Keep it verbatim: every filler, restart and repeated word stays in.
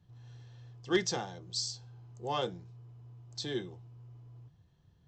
Three times. One, two.